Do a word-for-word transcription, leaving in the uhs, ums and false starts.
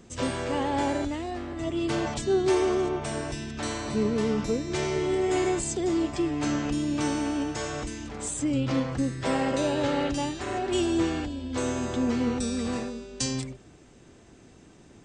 Karena rindu ku bersedih, sedihku karena rindu.